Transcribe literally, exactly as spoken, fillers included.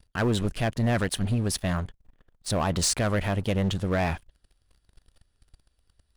I was with Captain Everts when he was found, so I discovered how to get into the raft.